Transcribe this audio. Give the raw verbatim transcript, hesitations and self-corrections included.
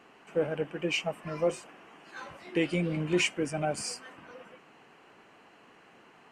for her reputation of never taking English prisoners.